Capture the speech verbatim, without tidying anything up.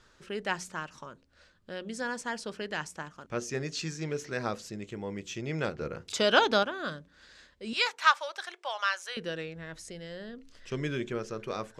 سفره دسترخوان میزنن سر سفره دسترخوان. پس یعنی چیزی مثل هفت سینی که ما میچینیم ندارن؟ چرا دارن. یه تفاوت خیلی بامزه‌ای داره این هفت سینه، چون میدونی که مثلا تو افغان